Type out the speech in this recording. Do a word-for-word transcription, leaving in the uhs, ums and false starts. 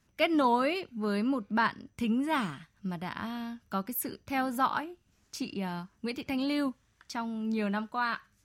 kết nối với một bạn thính giả mà đã có cái sự theo dõi chị uh, Nguyễn Thị Thanh Lưu trong nhiều năm qua.